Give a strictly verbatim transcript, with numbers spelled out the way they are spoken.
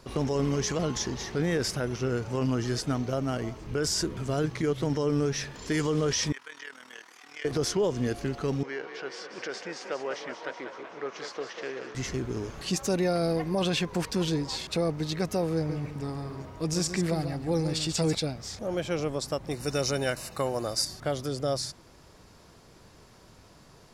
O tą wolność walczyć. To nie jest tak, że wolność jest nam dana i bez walki o tą wolność tej wolności nie będziemy mieli. Nie dosłownie, tylko mówię przez uczestnictwa właśnie w takich uroczystościach, jak dzisiaj było. Historia może się powtórzyć. Trzeba być gotowym do odzyskiwania wolności cały czas. No myślę, że w ostatnich wydarzeniach wkoło nas każdy z nas